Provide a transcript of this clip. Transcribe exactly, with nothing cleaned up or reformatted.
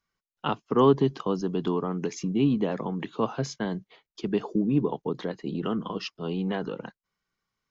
افراد تازه به دوران رسیده‌ای در امریکا هستند که به خوبی با قدرت ایران آشنایی ندارند.